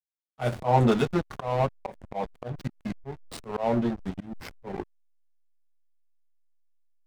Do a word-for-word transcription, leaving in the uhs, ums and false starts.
I found a little crowd of about twenty people surrounding the huge pole.